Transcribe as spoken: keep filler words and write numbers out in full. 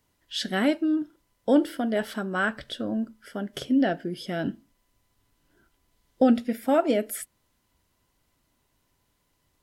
Schreiben und von der Vermarktung von Kinderbüchern. Und bevor wir jetzt